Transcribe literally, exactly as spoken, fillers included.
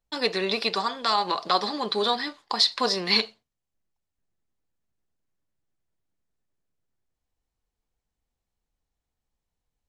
하게 늘리기도 한다. 막 나도 한번 도전해볼까 싶어지네.